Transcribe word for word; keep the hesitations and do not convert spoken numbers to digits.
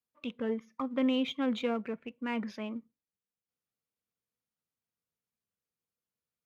articles of the National Geographic magazine.